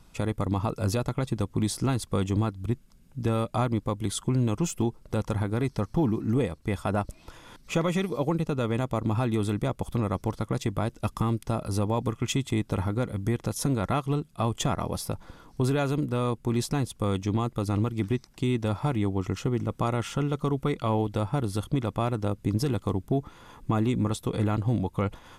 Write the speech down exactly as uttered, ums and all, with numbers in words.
چارې پر مهال زیاته کړه چې د پولیس لاینز په جماعت برید د آرمي پبلک سکول نه وروسته د ترهګرۍ تر ټولو لوی پیښه ده. شهباز شریف غونډې ته د وینا پر مهال یو ځل بیا پښتون راپورته کړ چې باید اقام ته ځواب ورکړي چې ترهګر بیرته څنګه راغلل او چا راوسته. وزیر اعظم د پولیس لاینز په جماعت په ځانمرګي برید کې د هر یو وژل شوی لپاره شل لک روپۍ او د هر زخمی لپاره د پنځه لک روپو مالی مرستو اعلان هم وکړ.